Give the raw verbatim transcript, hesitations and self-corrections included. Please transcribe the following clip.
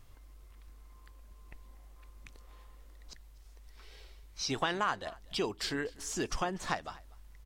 喜欢辣的就吃四川菜吧。